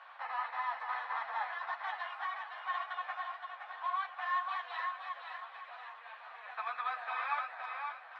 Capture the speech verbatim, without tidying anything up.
Teman-teman sekalian,